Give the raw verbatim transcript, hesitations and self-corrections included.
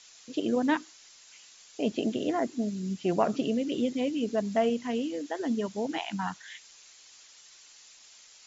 Chị luôn á. Thì chị nghĩ là ừ, chỉ bọn chị mới bị như thế, vì gần đây thấy rất là nhiều bố mẹ mà